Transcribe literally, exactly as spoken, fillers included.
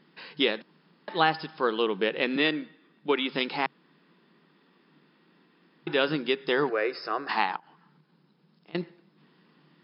Yeah, it lasted for a little bit. And then what do you think happened? He doesn't get their way somehow. And